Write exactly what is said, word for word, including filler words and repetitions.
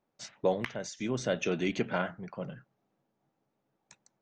با اون تسبیح و سجاده‌ای که پهن میکنه